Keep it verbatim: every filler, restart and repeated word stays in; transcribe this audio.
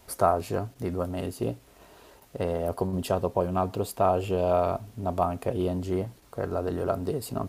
stage di due mesi e ho cominciato poi un altro stage a una banca I N G, quella degli olandesi, non